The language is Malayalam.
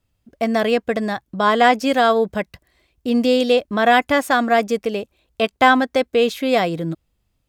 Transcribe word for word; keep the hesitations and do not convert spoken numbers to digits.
എന്നറിയപ്പെടുന്ന ബാലാജി റാവു ഭട്ട് ഇന്ത്യയിലെ മറാഠാ സാമ്രാജ്യത്തിലെ എട്ടാമത്തെ പേഷ്വയായിരുന്നു.